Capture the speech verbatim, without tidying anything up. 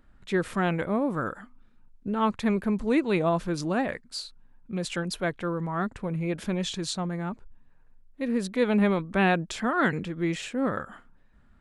your friend over. Knocked him completely off his legs, Mister Inspector remarked when he had finished his summing up. It has given him a bad turn, to be sure.